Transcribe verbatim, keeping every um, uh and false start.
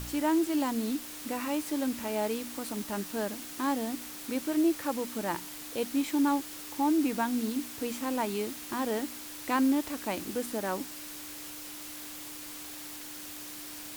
चिरां जिल्लानि गाहाय सोलोंथाइयारि फसंथानफोर आरो बेफोरनि खाबुफोरा एडमिसनाव खम बिबांनि फैसा लायो आरो गाननो थाखाय बोसोराव